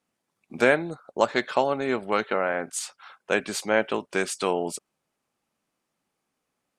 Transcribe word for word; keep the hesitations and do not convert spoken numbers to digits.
Then, like a colony of worker ants, they dismantled their stalls